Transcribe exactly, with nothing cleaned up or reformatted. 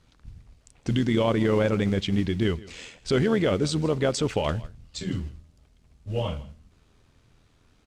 to do the audio editing that you need to do. So here we go. This is what I've got so far. Two, one.